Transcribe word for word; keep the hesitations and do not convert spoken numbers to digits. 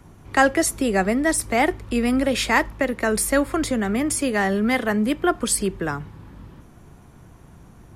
Cal que estiga ben despert i ben greixat perquè el seu funcionament siga el més rendible possible.